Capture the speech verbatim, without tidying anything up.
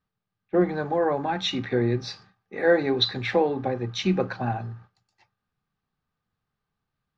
During the Muromachi periods, the area was controlled by the Chiba clan.